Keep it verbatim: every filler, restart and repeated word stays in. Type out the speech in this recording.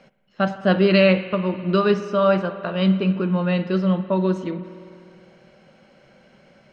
far sapere proprio dove sto esattamente in quel momento. Io sono un po' così.